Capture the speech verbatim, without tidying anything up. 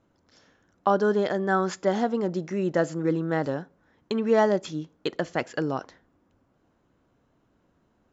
Although they announce that having a degree doesn't really matter, in reality, it affects a lot.